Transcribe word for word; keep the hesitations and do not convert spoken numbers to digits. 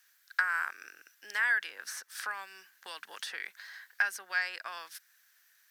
um, narratives from World War Two as a way of